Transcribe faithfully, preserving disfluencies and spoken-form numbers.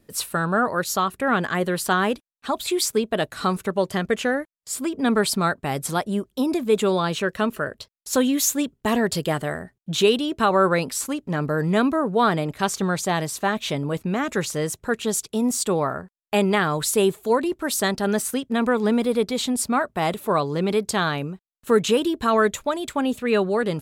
It's firmer or softer on either side, helps you sleep at a comfortable temperature. Sleep Number smart beds let you individualize your comfort, so you sleep better together. J D Power ranks Sleep Number number one in customer satisfaction with mattresses purchased in-store. And now save forty percent on the Sleep Number limited edition smart bed for a limited time. For J D Power twenty twenty-three award